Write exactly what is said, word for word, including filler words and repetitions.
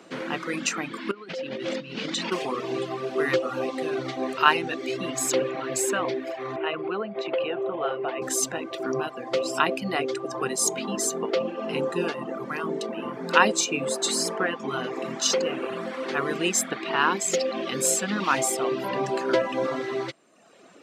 I bring tranquility with me into the world wherever I go. I am at peace with myself. I am willing to give the love I expect from others. I connect with what is peaceful and good around me. I choose to spread love each day. I release the past and center myself in the current moment.